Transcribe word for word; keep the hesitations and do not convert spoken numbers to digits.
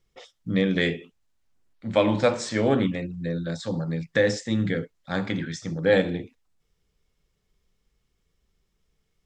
nelle valutazioni, nel, nel- insomma, nel testing anche di questi modelli.